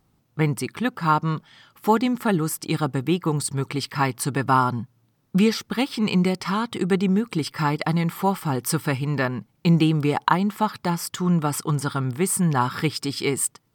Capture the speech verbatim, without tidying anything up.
wenn sie Glück haben, vor dem Verlust ihrer Bewegungsmöglichkeit zu bewahren. Wir sprechen in der Tat über die Möglichkeit, einen Vorfall zu verhindern, indem wir einfach das tun, was unserem Wissen nach richtig ist.